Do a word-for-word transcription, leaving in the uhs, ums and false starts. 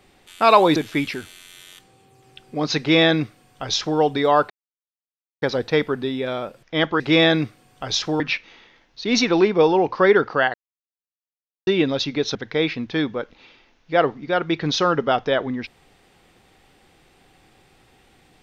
Not always a good feature. Once again, I swirled the arc as I tapered the uh, amperage. Again, I swirled. It's easy to leave a little crater crack. See, unless you get suffocation too, but you got to you got to be concerned about that when you're.